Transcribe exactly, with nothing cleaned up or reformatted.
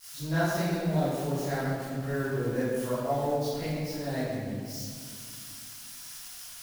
There's nothing in life worth having compared with it for all its pains and agonies.